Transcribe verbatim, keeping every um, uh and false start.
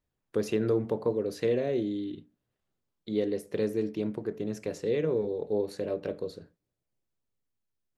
pues siendo un poco grosera y, y el estrés del tiempo que tienes que hacer o, o será otra cosa?